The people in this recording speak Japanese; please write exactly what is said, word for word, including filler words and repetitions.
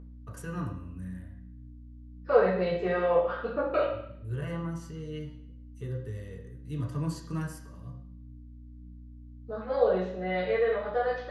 学生なのもんね。そうですね、一応。羨ましい。え、だって、今楽しくないっすか？まあそうですね。え、でも働き